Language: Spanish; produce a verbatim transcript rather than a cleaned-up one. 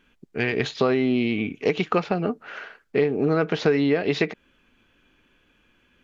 eh, estoy X cosa, ¿no? En una pesadilla y sé